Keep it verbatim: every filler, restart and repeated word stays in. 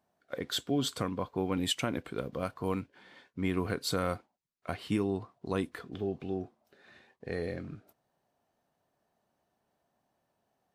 exposed turnbuckle. When he's trying to put that back on, Miro hits a, a heel-like low blow. Um,